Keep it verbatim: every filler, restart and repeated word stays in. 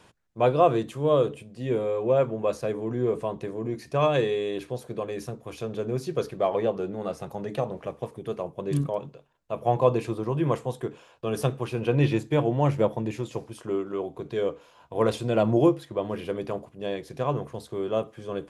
Bah grave, et tu vois, tu te dis, euh, ouais, bon, bah ça évolue, enfin, t'évolues, et cetera. Et je pense que dans les cinq prochaines années aussi, parce que, bah regarde, nous, on a cinq ans d'écart, donc la preuve que toi, t'apprends des, Mm. t'apprends encore des choses aujourd'hui. Moi, je pense que dans les cinq prochaines années, j'espère au moins, je vais apprendre des choses sur plus le, le côté euh, relationnel amoureux, parce que, bah moi, j'ai jamais été en couple, ni rien, et cetera. Donc je pense que là, plus dans les